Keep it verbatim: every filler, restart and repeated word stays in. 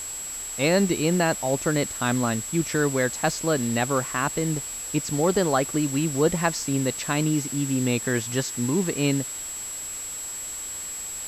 And in that alternate timeline future where Tesla never happened, it's more than likely we would have seen the Chinese E V makers just move in